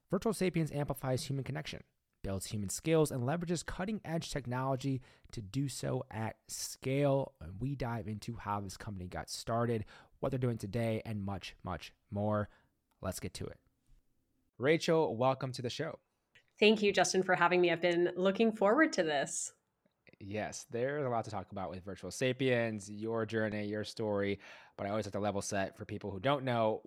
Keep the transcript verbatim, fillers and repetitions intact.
Virtual Sapiens amplifies human connection, builds human skills, and leverages cutting-edge technology to do so at scale. And we dive into how this company got started, what they're doing today, and much, much more. Let's get to it. Rachel, welcome to the show. Thank you, Justin, for having me. I've been looking forward to this. Yes, there's a lot to talk about with Virtual Sapiens, your journey, your story, but I always have to level set for people who don't know